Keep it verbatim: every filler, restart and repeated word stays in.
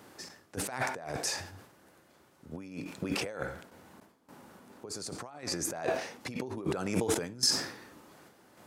the fact that we we care. What's a surprise is that people who have done evil things